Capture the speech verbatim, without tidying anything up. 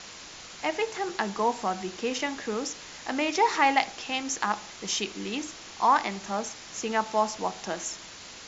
Every time I go for a vacation cruise, a major highlight comes up the ship leaves or enters Singapore's waters.